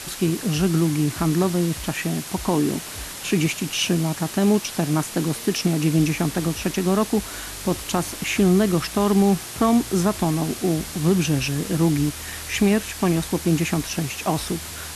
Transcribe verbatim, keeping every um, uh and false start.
żeglugi handlowej w czasie pokoju. trzydzieści trzy lata temu, czternastego stycznia dziewięćdziesiątego trzeciego roku, podczas silnego sztormu prom zatonął u wybrzeży Rugi. Śmierć poniosło pięćdziesiąt sześć osób.